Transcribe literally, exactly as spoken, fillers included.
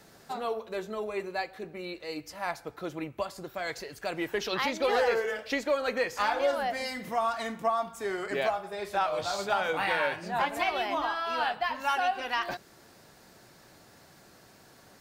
There's no, there's no way that that could be a task because when he busted the fire exit, it's got to be official. And she's going like this. She's going like this. I, I was it. being pro impromptu, yeah. improvisation. That was, that was so good. No, I tell you what, no, you are bloody good at